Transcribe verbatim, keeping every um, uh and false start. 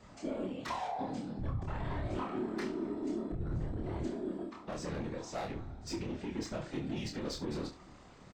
Fazer aniversário significa estar feliz pelas coisas